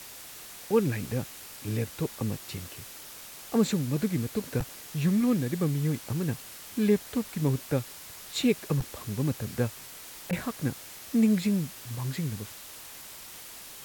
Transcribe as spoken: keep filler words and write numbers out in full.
ꯑꯣꯟꯂꯥꯏꯟꯗ ꯂꯦꯞꯇꯣꯞ ꯑꯃ ꯆꯦꯟꯈꯤ, ꯑꯃꯁꯨꯡ ꯃꯗꯨꯒꯤ ꯃꯇꯨꯡꯗ ꯌꯨꯝꯂꯣꯟꯅꯔꯤꯕ ꯃꯤꯑꯣꯏ ꯑꯃꯅ ꯂꯦꯞꯇꯣꯞꯀꯤ ꯃꯍꯨꯠꯇ ꯆꯦꯛ ꯑꯃ ꯐꯪꯕ ꯃꯇꯝꯗ ꯑꯩꯍꯥꯛꯅ ꯅꯤꯡꯖꯤꯡ ꯃꯥꯡꯖꯤꯡꯅꯕ ꯐꯥꯎꯈꯤ ꯫